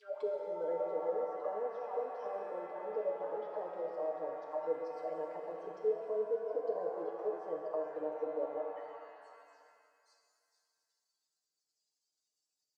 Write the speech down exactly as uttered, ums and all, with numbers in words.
Dürfen Restaurants, Tanz, spontan und andere Veranstaltungsorte abends zu einer Kapazität von bis zu dreißig Prozent ausgelastet werden.